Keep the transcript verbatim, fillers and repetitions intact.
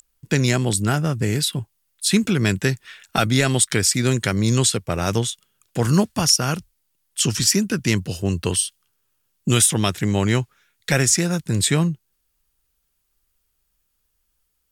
teníamos nada de eso. Simplemente habíamos crecido en caminos separados por no pasar suficiente tiempo juntos. Nuestro matrimonio carecía de atención.